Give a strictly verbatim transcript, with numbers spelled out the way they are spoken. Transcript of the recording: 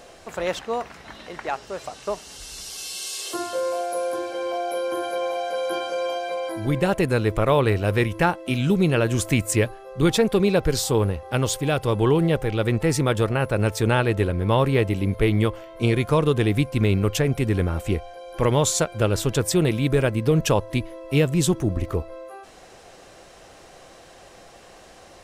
Fresco e il piatto è fatto. Guidate dalle parole "La verità illumina la giustizia", duecentomila persone hanno sfilato a Bologna per la ventesima giornata nazionale della memoria e dell'impegno in ricordo delle vittime innocenti delle mafie, promossa dall'Associazione Libera di Don Ciotti e Avviso Pubblico.